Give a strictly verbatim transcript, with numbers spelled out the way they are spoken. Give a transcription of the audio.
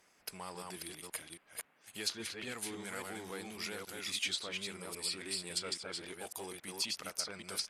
мало да велико. Если в Первую мировую войну жертвы из числа мирного населения составили около пяти процентов